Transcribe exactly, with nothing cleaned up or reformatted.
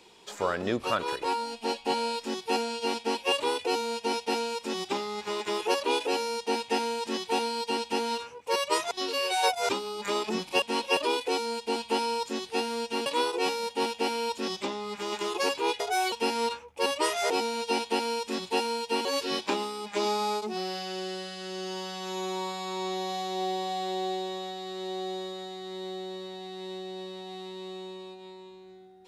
for a new country.